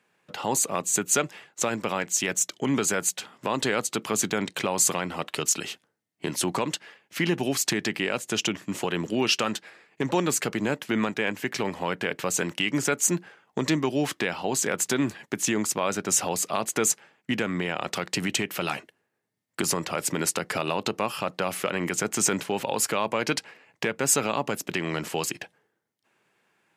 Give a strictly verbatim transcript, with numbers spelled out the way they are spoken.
Hausarztsitze seien bereits jetzt unbesetzt, warnte Ärztepräsident Klaus Reinhardt kürzlich. Hinzu kommt, viele berufstätige Ärzte stünden vor dem Ruhestand. Im Bundeskabinett will man der Entwicklung heute etwas entgegensetzen und dem Beruf der Hausärztin bzw. des Hausarztes wieder mehr Attraktivität verleihen. Gesundheitsminister Karl Lauterbach hat dafür einen Gesetzesentwurf ausgearbeitet, der bessere Arbeitsbedingungen vorsieht.